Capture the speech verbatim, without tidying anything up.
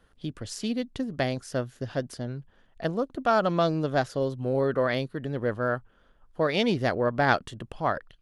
He proceeded to the banks of the Hudson, and looked about among the vessels moored or anchored in the river for any that were about to depart.